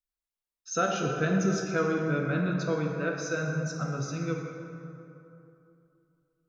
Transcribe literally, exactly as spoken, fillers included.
Such offences carry a mandatory death sentence under Singapore